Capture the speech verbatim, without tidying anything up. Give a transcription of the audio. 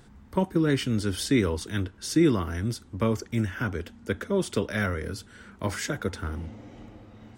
Populations of seals and sea lions both inhabit the coastal areas of Shakotan.